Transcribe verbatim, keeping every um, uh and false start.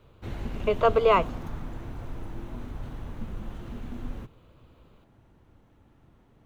Это, блядь.